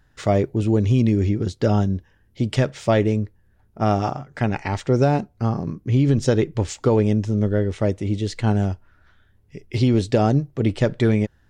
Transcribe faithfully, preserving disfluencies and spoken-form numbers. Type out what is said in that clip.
fight was when he knew he was done. He kept fighting uh, kind of after that. Um, he even said it before going into the McGregor fight that he just kind of, he was done, but he kept doing it